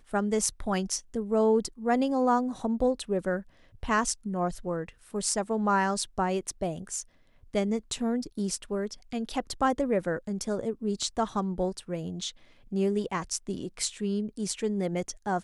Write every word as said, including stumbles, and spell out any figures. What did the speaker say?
From this point, the road running along Humboldt River passed northward for several miles by its banks. Then it turned eastward and kept by the river until it reached the Humboldt Range, nearly at the extreme eastern limit of